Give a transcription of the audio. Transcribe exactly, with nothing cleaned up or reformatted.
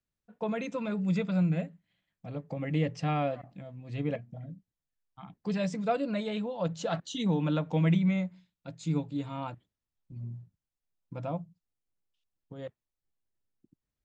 Comedy तो मैं मुझे पसंद है, मतलब कॉमेडी अच्छा अ, मुझे भी लगता है। हाँ, कुछ ऐसी बताओ जो नई आई हो, अच्छी अच्छी हो, मतलब कॉमेडी में अच्छी हो कि हाँ। हम्म, बताओ कोई।